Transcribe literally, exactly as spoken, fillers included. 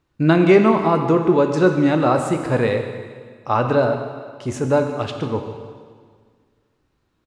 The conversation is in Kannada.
ನಂಗೇನೋ ಆ ದೊಡ್ಡ ವಜ್ರದ ಮ್ಯಾಲ ಆಸಿ ಖರೆ, ಆದ್ರ ಕಿಸದಾಗ ಅಷ್ಟು ರೊಕ್ಕ